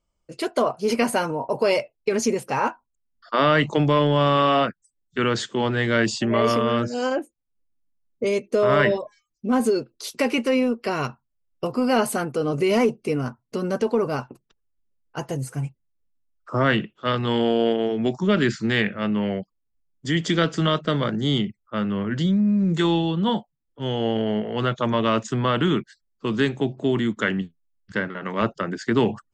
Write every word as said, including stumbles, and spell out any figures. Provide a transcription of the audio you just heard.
ちょっと西川さんもお声よろしいですか？はい、こんばんは。よろしくお願いしお願いします。ます。えっはい。と、まずきっかけというか、奥川さんとの出会いっていうのはどんなところがあったんですかね？はい。あのー僕がですね、あの、じゅういちがつの頭に、あの、林業のお、お仲間が集まるそう全国交流会みたいなのがあったんですけど、